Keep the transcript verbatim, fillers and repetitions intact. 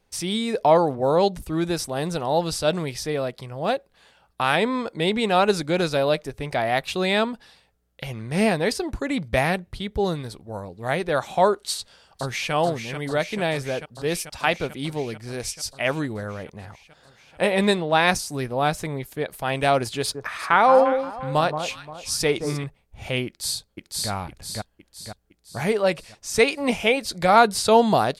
see our world through this lens, and all of a sudden we say, like, you know what? I'm maybe not as good as I like to think I actually am. And man, there's some pretty bad people in this world, right? Their hearts are shown, and we recognize that this type of evil exists everywhere right now. And then lastly, the last thing we find out is just how much Satan hates God. Right? Like, Satan hates God so much